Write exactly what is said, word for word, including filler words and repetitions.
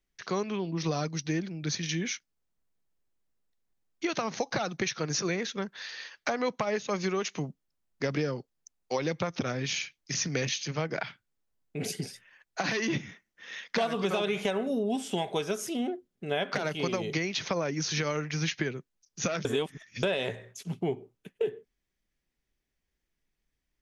pescando num dos lagos dele, num desses dias. E eu tava focado, pescando em silêncio, né? Aí meu pai só virou, tipo, Gabriel, olha pra trás e se mexe devagar. Aí... Cara, eu pensava que era um urso, uma coisa assim, né? Porque... Cara, quando alguém te falar isso, já é hora de desespero, sabe? Eu... É, tipo...